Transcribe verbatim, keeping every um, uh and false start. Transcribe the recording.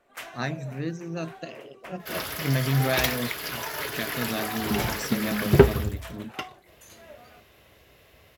Às vezes até Imagine Dragons, que apesar de ser minha banda favorita, né?